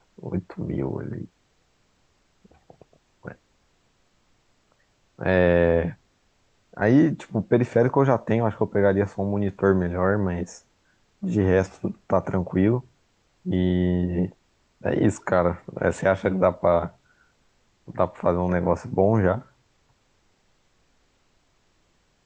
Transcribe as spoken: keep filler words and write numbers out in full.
oito mil ali. É, aí, tipo, periférico eu já tenho, acho que eu pegaria só um monitor melhor, mas de resto tá tranquilo. E é isso, cara. É, você acha que dá pra, dá pra fazer um negócio bom já?